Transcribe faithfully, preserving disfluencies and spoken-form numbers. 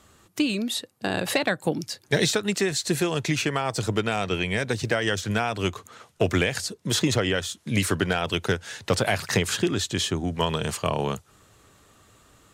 teams uh, verder komt. Ja, is dat niet te veel een clichématige benadering? Hè? Dat je daar juist de nadruk op legt? Misschien zou je juist liever benadrukken dat er eigenlijk geen verschil is tussen hoe mannen en vrouwen